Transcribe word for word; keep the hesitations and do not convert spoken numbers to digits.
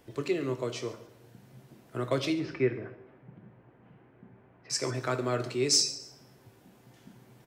E por que ele não nocauteou? Eu nocauteei de esquerda. Vocês querem um recado maior do que esse?